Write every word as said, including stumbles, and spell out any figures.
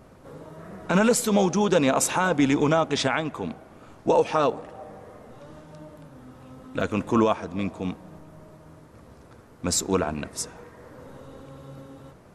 أنا لست موجودا يا أصحابي لأناقش عنكم وأحاور، لكن كل واحد منكم مسؤول عن نفسه.